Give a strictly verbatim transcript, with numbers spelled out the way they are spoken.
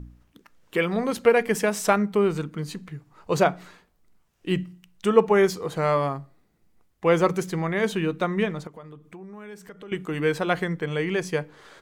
que el mundo espera que seas santo desde el principio. O sea, y tú lo puedes, o sea, puedes dar testimonio de eso, yo también. O sea, cuando tú no eres católico y ves a la gente en la iglesia,